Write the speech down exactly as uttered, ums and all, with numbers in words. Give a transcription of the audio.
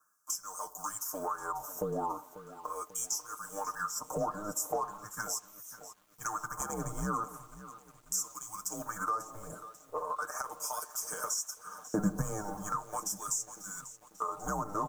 you know how grateful I am for uh, each and every one of your support. And it's funny because, you know, at the beginning of the year, somebody would have told me that I'd, be, uh, I'd have a podcast and it being, you know, much less uh, new and no